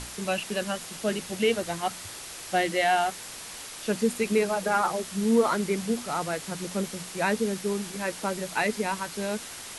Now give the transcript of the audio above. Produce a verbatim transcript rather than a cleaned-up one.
zum Beispiel, dann hast du voll die Probleme gehabt, weil der Statistiklehrer da auch nur an dem Buch gearbeitet hat. Du konntest das die alte Version, die halt quasi das alte Jahr hatte,